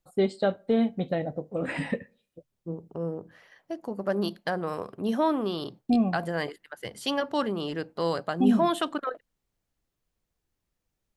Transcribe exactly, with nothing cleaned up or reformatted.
成しちゃってみたいなところで。うんうん、結構やっぱにあの日本に、うん、あ、じゃないです、すいません、シンガポールにいると、やっぱ日本食の